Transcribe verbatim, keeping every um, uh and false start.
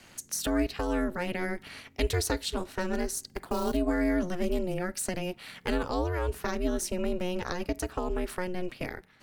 storyteller, writer, intersectional feminist, equality warrior living in New York City, and an all-around fabulous human being I get to call my friend and peer.